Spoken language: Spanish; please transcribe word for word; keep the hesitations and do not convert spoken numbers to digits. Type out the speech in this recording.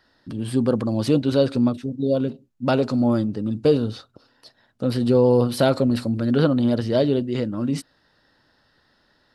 Super promoción, tú sabes que un MacBook vale, vale como veinte mil pesos. Entonces yo estaba con mis compañeros en la universidad, yo les dije, no, listo.